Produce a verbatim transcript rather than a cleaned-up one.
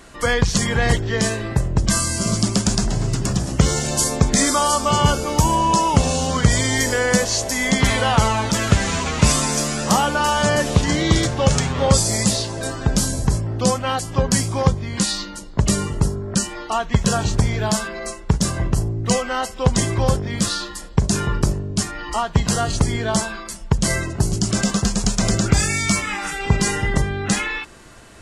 παίζει ρέγγε. Η μαμά του είναι στήρα, αλλά έχει το δικό της, τον ατομικό της αντιδραστήρα, τον ατομικό της αντιδραστήρα.